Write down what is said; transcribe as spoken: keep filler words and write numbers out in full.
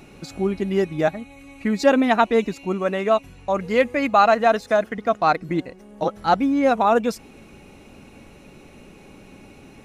School के लिए दिया है। फ्यूचर में यहाँ पे एक स्कूल बनेगा और गेट पे ही बारह हजार स्क्वायर फीट का पार्क भी है। और अभी ये हमारा जो